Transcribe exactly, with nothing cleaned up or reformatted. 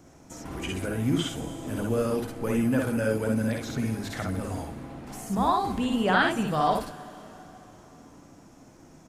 which is very useful in a world where you never know when the next beam is coming along. Small B D Is evolved